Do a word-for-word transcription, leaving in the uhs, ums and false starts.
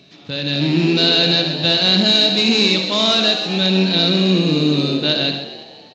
فلما نبأها به قالت من أنبأك